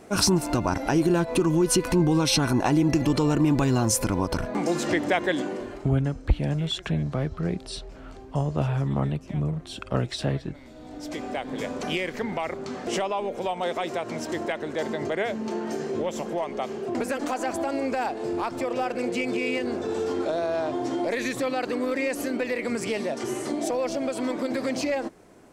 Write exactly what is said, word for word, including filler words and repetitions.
Сыныпта бар. Әйгілі актер Войтектің болашағын әлемдік додалармен байланыстырып отыр. Бұл спектакль. When a piano string vibrates, all the harmonic notes are excited. Спектакль. Еркін барып, жалауы құламай қайтатын спектакльдердің бірі осы қуантады. Біздің Қазақстанның да актерлардың деңгейін, режиссерлардың өресін білдіргіміз келді. Сол үшін біз мүмкіндігінше